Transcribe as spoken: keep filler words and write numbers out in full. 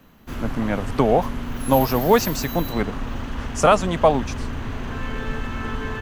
Например, вдох, но уже восемь секунд выдох. Сразу не получится.